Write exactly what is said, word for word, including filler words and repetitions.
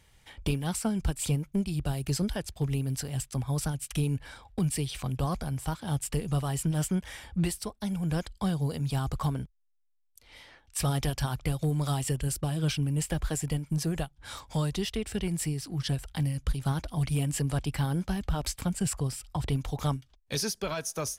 Demnach sollen Patienten, die bei Gesundheitsproblemen zuerst zum Hausarzt gehen und sich von dort an Fachärzte überweisen lassen, bis zu hundert Euro im Jahr bekommen. Zweiter Tag der Romreise des bayerischen Ministerpräsidenten Söder. Heute steht für den C S U-Chef eine Privataudienz im Vatikan bei Papst Franziskus auf dem Programm. Es ist bereits das